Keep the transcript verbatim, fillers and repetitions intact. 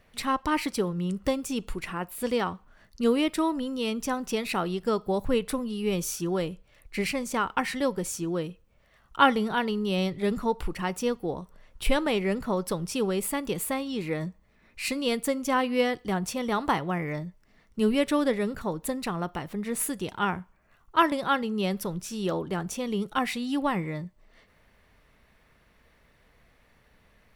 查八十九名登记普查资料，纽约州明年将减少一个国会众议院席位，只剩下二十六个席位。二零二零年人口普查结果，全美人口总计为 三点三亿人，十年增加约两千两百万人。纽约州的人口增长了 百分之四点二， 二零二零年总计有两千零二十一万人。